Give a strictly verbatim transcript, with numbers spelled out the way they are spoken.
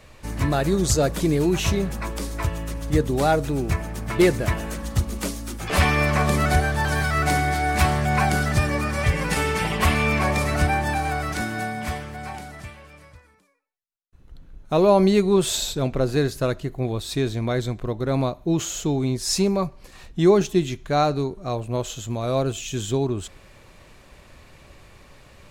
Mariusa Kineuchi e Eduardo Beda. Alô, amigos, é um prazer estar aqui com vocês em mais um programa O Sul em Cima, e hoje dedicado aos nossos maiores tesouros.